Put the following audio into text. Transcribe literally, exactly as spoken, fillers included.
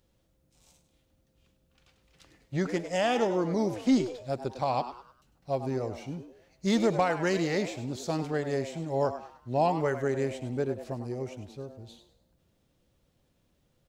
You can add or remove heat at the top of the ocean, either by radiation, the sun's radiation, or long-wave radiation emitted from the ocean surface.